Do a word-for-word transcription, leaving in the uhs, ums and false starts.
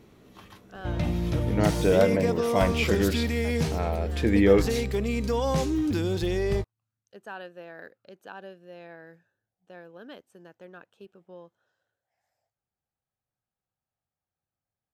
You don't have to add many refined sugars uh, to the oats. It's out of their it's out of their their limits, and that they're not capable